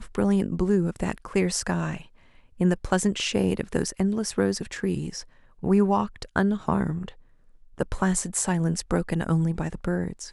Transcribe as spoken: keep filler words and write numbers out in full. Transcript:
brilliant blue of that clear sky, in the pleasant shade of those endless rows of trees, we walked unharmed, the placid silence broken only by the birds.